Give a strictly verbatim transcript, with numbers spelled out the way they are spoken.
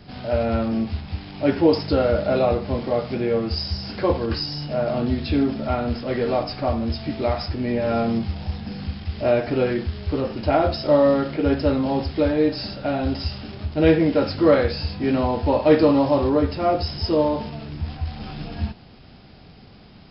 Um, I post uh, a lot of punk rock videos, covers uh, on YouTube, and I get lots of comments, people asking me um, uh, could I put up the tabs or could I tell them how it's played, and and I think that's great, you know, but I don't know how to write tabs, so